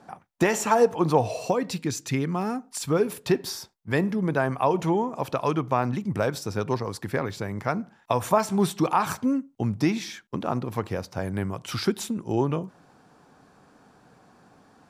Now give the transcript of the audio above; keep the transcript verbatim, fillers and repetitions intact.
Ja. Deshalb unser heutiges Thema, zwölf Tipps, wenn du mit deinem Auto auf der Autobahn liegen bleibst, das ja durchaus gefährlich sein kann. Auf was musst du achten, um dich und andere Verkehrsteilnehmer zu schützen oder